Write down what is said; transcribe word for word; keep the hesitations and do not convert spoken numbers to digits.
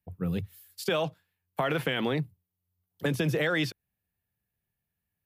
really. Still, part of the family. And since Aries